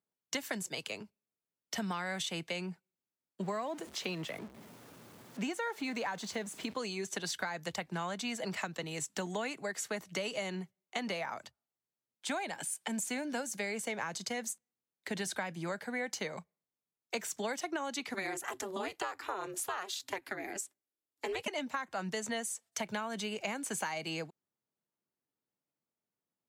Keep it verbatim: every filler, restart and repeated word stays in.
difference making, tomorrow shaping, world changing. These are a few of the adjectives people use to describe the technologies and companies Deloitte works with day in and day out. Join us, and soon those very same adjectives could describe your career too. Explore technology careers at Deloitte.com slash tech careers and make an impact on business, technology, and society